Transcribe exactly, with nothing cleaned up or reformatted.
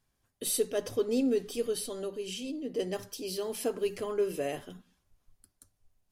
Ce patronyme tire son origine d'un artisan fabriquant le verre.